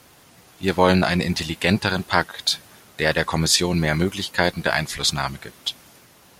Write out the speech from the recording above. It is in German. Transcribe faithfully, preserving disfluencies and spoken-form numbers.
Wir wollen einen intelligenteren Pakt, der der Kommission mehr Möglichkeiten der Einflussnahme gibt.